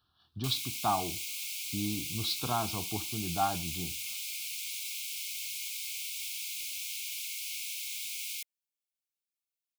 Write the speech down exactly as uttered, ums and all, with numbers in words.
de hospital, que nos traz a oportunidade de